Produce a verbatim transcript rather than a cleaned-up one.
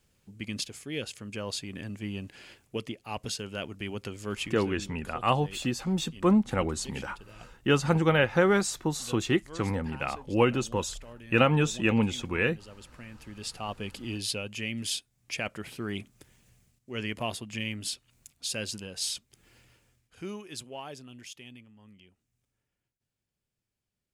begins to free us from jealousy and envy, and what the opposite of that would be, what the virtues. 깨우고 계십니다. 아홉 시 삼십 분 지나고 있습니다. 이어서 한 주간의 해외 스포츠 소식 정리합니다. 월드 스포츠 연합뉴스 영문뉴스부의 This topic is uh, James chapter three, where the Apostle James says this: Who is wise and understanding among you?